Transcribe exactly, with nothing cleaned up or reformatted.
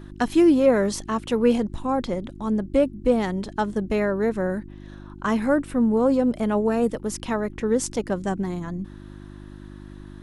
A few years after we had parted on the big bend of the Bear River, I heard from William in a way that was characteristic of the man.